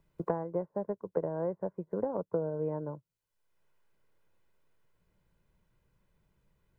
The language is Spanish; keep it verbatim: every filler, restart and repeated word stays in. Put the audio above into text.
¿Tal, ya estás recuperada de esa fisura o todavía no?